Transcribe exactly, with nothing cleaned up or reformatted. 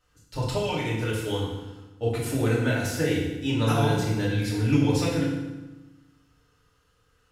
ta tag i din telefon och få den med sig innan ja. du ens hinner liksom låsa telefonen.